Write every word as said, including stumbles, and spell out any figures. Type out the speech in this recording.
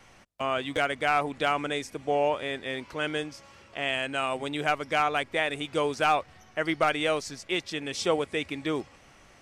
Uh, you got a guy who dominates the ball in, in Clemens, and uh, when you have a guy like that and he goes out, everybody else is itching to show what they can do.